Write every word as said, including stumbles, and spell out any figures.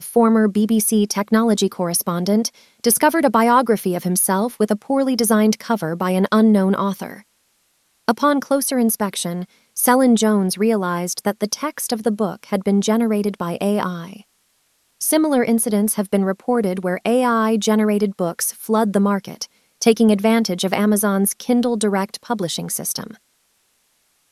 former B B C technology correspondent, discovered a biography of himself with a poorly designed cover by an unknown author. Upon closer inspection, Selin-Jones realized that the text of the book had been generated by A I. Similar incidents have been reported where A I-generated books flood the market, taking advantage of Amazon's Kindle Direct publishing system.